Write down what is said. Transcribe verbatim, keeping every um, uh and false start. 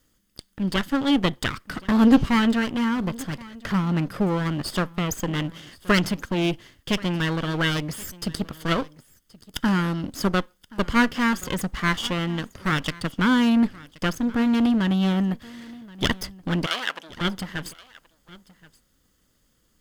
I'm definitely the duck on the pond right now that's like calm and cool on the surface and then frantically kicking my little legs to keep afloat. Um, so the, the podcast is a passion project of mine. It doesn't bring any money in yet. One day I would love to have